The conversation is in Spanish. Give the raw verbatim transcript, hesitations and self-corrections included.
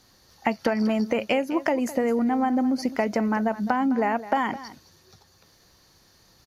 Actualmente es vocalista de una banda musical llamada Bangla Band.